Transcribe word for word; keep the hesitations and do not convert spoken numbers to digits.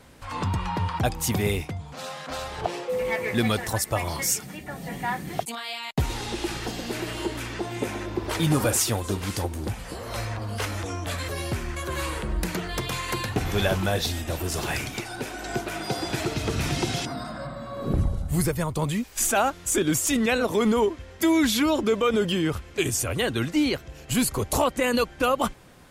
Activez le mode transparence. Innovation de bout en bout. De la magie dans vos oreilles. Vous avez entendu? Ça, c'est le signal Renault. Toujours de bon augure. Et c'est rien de le dire. Jusqu'au trente et un octobre,